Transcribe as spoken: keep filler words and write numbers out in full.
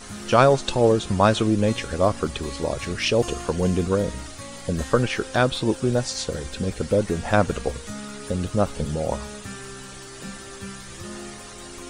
Giles Toller's miserly nature had offered to his lodger shelter from wind and rain, and the furniture absolutely necessary to make a bedroom habitable, and nothing more.